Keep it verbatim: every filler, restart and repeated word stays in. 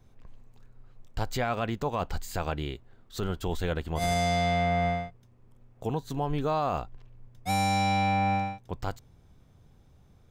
立ち上がりとか立ち下がり、それの調整ができます。このつまみが、こう立ち、